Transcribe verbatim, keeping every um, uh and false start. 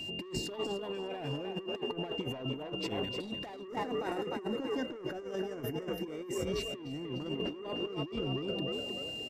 Porque só com uma memória RAM não tem como ativar o Dual Channel. E tá aí outra parada que eu nunca tinha tocado na minha vida, que é esse espelhinho, mano. Eu aprendi muito, muito.